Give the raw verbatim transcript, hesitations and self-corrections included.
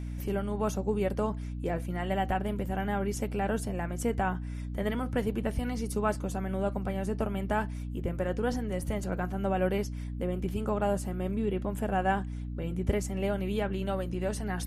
cielo nuboso cubierto y al final de la tarde empezarán a abrirse claros en la meseta. Tendremos precipitaciones y chubascos a menudo acompañados de tormenta y temperaturas en descenso, alcanzando valores de veinticinco grados en Bembibre y Ponferrada, veintitrés en León y Villablino, veintidós en Asturias.